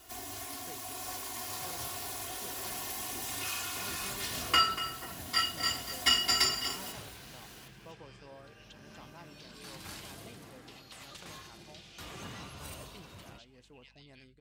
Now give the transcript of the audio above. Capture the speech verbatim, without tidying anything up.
包括说可能长大一点之后看另一个人，像这种卡通，并且也是我童年的一个。